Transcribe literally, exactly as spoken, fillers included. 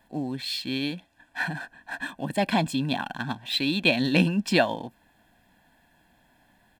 五十，我再看几秒了哈，十一点零九。